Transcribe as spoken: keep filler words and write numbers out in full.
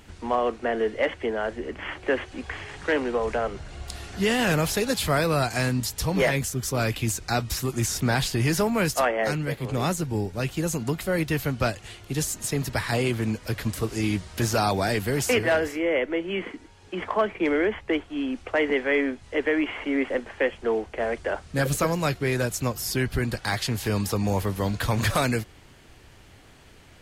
mild-mannered espionage. It's just extremely well done. Yeah, and I've seen the trailer, and Tom yeah. Hanks looks like he's absolutely smashed it. He's almost oh, yeah, unrecognisable. Definitely. Like, he doesn't look very different, but he just seems to behave in a completely bizarre way. Very serious. He does, yeah. I mean, he's he's quite humorous, but he plays a very a very serious and professional character. Now, for someone like me that's not super into action films, I'm more of a rom-com kind of